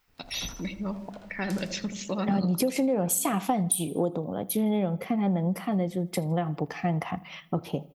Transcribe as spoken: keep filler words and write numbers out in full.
没有好看的就算然后你了。就是那种下饭剧，我懂了，就是那种看他能看的就整两部看看。OK，